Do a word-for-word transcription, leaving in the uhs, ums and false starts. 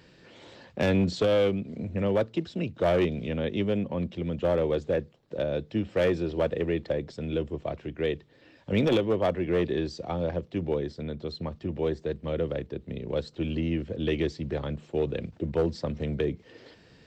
And so, you know, what keeps me going, you know, even on Kilimanjaro was that uh, two phrases, whatever it takes, and live without regret. I mean, the live without regret is I have two boys, and it was my two boys that motivated me, was to leave a legacy behind for them, to build something big.